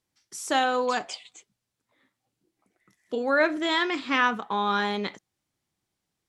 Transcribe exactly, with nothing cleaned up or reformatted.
So four of them have on